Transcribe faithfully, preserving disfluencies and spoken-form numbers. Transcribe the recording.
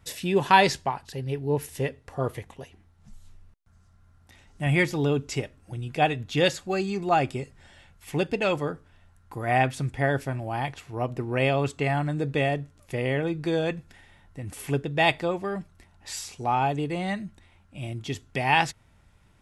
few high spots and it will fit perfectly. Now here's a little tip. When you got it just where you like it, flip it over, grab some paraffin wax, rub the rails down in the bed fairly good, then flip it back over, slide it in, and just bask.